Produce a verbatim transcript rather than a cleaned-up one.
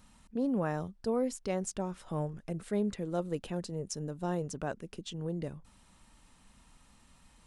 Meanwhile, Doris danced off home and framed her lovely countenance in the vines about the kitchen window.